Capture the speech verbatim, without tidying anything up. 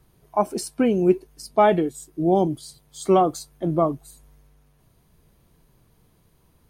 Offspring with spiders, worms, slugs and bugs.